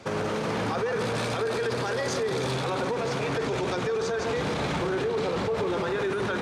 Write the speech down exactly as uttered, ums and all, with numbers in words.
A ver, a ver qué les parece. A lo mejor la siguiente convocatoria, ¿sabes qué? Nos reunimos a las cuatro de la mañana y no entran